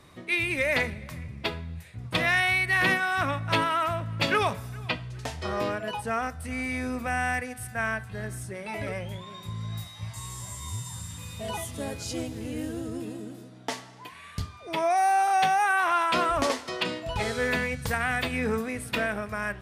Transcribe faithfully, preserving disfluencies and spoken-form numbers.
Yeah. I wanna talk to you, but it's not the same as touching you. Whoa, every time you whisper my